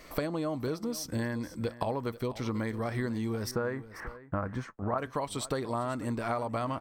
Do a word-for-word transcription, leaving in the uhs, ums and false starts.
family-owned business, and the, all of the filters are made right here in the U S A, uh, just right across the state line into Alabama.